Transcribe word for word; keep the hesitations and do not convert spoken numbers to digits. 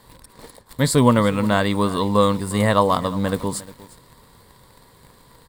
I'm actually wondering whether or not he was alone, because he had a lot of medicals.